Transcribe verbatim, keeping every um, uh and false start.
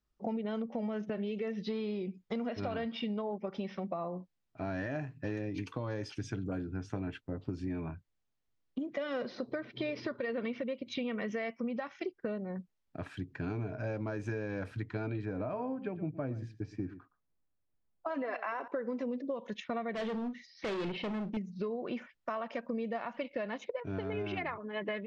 combinando com umas amigas de ir num Ah, restaurante novo aqui em São Paulo. ah, é? É, E qual é a especialidade do restaurante? Qual é a cozinha lá? Então, eu super fiquei surpresa, nem sabia que tinha, mas é comida africana. Africana? É, mas é africana em geral ou de algum país específico? Olha, a pergunta é muito boa, pra te falar a verdade, eu não sei. Ele chama bizu e fala que é comida africana. Acho que deve ser meio Ah, geral, né? Deve